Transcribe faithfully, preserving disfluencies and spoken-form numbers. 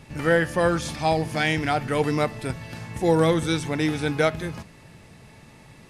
The very first Hall of Fame, and I drove him up to Four Roses when he was inducted.